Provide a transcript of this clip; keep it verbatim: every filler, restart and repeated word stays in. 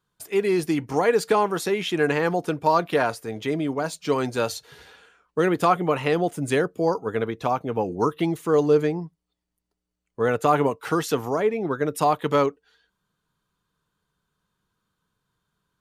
It is the brightest conversation in Hamilton podcasting. Jamie West joins us. We're going to be talking about Hamilton's airport. We're going to be talking about working for a living. We're going to talk about cursive writing. We're going to talk about